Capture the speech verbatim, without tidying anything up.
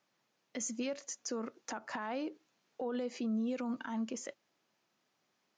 Es wird zur Takai-Olefinierung eingesetzt.